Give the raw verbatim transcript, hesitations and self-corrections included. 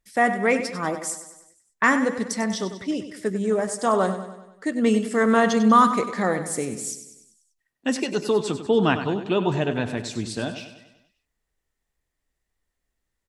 Fed rate hikes, and the potential peak for the U S dollar could mean for emerging market currencies. Let's get the thoughts of Paul Mackel, Global Head of F X Research.